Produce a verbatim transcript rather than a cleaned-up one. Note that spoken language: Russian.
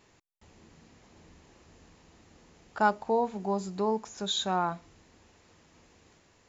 каков госдолг сша